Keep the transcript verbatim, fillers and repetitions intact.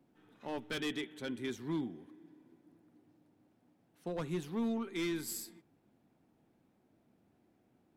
of Benedict and his rule. For his rule is